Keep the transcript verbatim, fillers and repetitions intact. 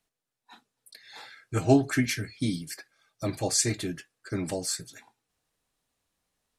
The whole creature heaved and pulsated convulsively.